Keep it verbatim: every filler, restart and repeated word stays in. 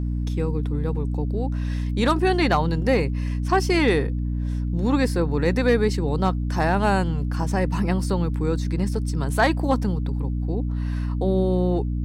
기억을 돌려볼 거고 이런 표현들이 나오는데 사실 모르겠어요. 뭐 레드벨벳이 워낙 다양한 가사의 방향성을 보여주긴 했었지만 사이코 같은 것도 그렇고 어